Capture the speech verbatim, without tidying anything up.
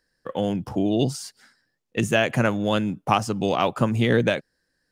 own pools. Is that kind of one possible outcome here that